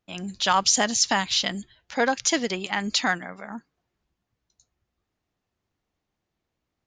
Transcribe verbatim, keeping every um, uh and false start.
job satisfaction, productivity, and turnover.